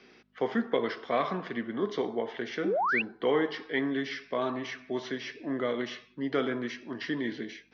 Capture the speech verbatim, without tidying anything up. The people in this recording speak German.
Verfügbare Sprachen für die Benutzeroberfläche sind Deutsch, Englisch, Spanisch, Russisch, Ungarisch, Niederländisch und Chinesisch.